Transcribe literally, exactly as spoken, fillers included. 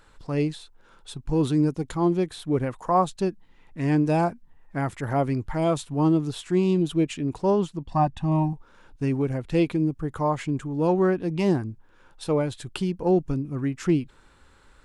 place, supposing that the convicts would have crossed it, and that, after having passed one of the streams which enclosed the plateau, they would have taken the precaution to lower it again, so as to keep open a retreat.